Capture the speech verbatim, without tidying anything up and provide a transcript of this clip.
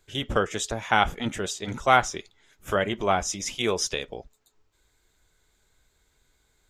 He purchased a half interest in Classy, Freddie Blassie's heel stable.